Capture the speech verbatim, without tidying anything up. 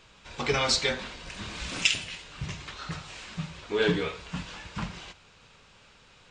밖에 나가 있을게. 뭐야 이건?